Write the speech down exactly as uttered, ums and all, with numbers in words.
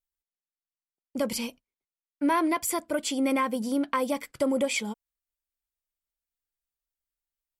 Dobře. Mám napsat, proč ji nenávidím a jak k tomu došlo.